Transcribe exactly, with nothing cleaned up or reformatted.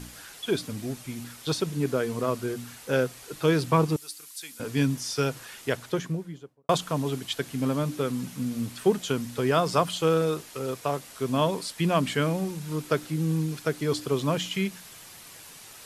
że jestem głupi, że sobie nie dają rady. To jest bardzo destrukcyjne, więc jak ktoś mówi, że porażka może być takim elementem twórczym, to ja zawsze tak no, spinam się w, takim, w takiej ostrożności.